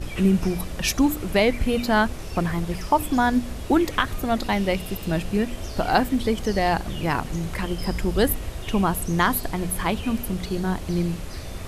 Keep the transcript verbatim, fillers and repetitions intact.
in dem Buch Stuf-Welpeter von Heinrich Hoffmann und achtzehnhundertdreiundsechzig zum Beispiel veröffentlichte der ja, Karikaturist Thomas Nast eine Zeichnung zum Thema in dem